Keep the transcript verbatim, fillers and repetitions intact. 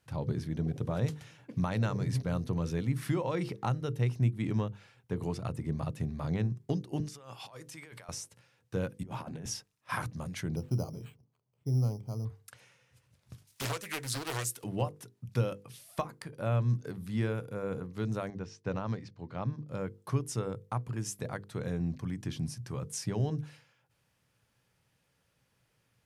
Taube ist wieder mit dabei. Mein Name ist Bernd Tomaselli. Für euch an der Technik wie immer der großartige Martin Mangen und unser heutiger Gast, der Johannes Hartmann. Schön, dass du da bist. Vielen Dank, hallo. Die heutige Episode heißt What the Fuck? Ähm, wir äh, würden sagen, dass der Name ist Programm. Äh, kurzer Abriss der aktuellen politischen Situation.